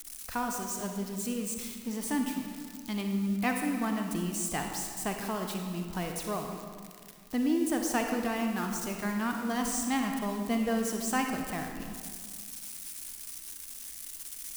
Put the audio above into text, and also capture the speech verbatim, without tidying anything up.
causes of the disease is essential, and in every one of these steps, psychology may play its role. The means of psychodiagnostic are not less manifold than those of psychotherapy.